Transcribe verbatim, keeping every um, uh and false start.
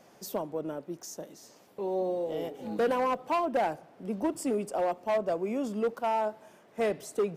This one, but now big size. Oh. Uh, mm. Then our powder, the good thing with our powder, we use local herbs to